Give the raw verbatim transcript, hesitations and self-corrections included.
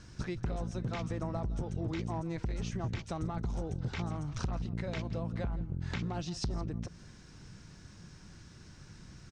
Records gravés dans la peau, oui en effet, je suis un putain de macro, un trafiqueur d'organes, magicien d'état.